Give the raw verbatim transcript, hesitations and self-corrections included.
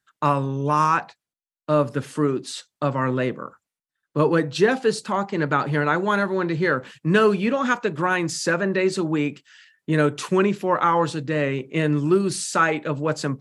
a lot of the fruits of our labor. But what Jeff is talking about here, and I want everyone to hear, no, you don't have to grind seven days a week, you know, twenty-four hours a day and lose sight of what's